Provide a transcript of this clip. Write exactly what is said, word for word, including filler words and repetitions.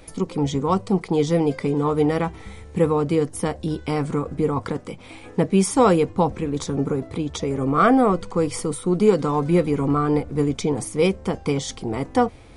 strukim životom književnika i novinara, prevodioca i evrobirokrate. Napisao je popriličan broj priča i romana, od kojih se usudio da objavi romane Veličina sveta, Teški metal